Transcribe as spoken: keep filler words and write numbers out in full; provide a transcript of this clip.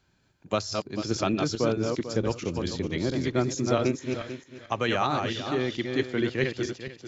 Was ja, interessant was ist, weil es gibt ja doch schon ein bisschen länger, diese ganzen Sachen. Aber ja, ich äh, gebe dir völlig recht.